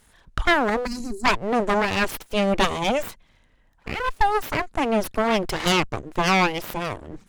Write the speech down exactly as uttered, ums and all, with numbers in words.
poem you've written in the last few days. I feel something is going to happen very soon.